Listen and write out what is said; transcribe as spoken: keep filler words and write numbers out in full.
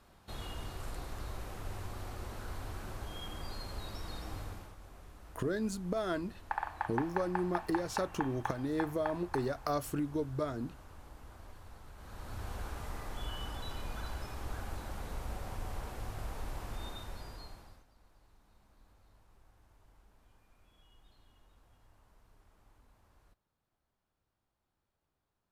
Cranes Band oluvannyuma eyasatuluuka n'evaamu eya Afrigo Band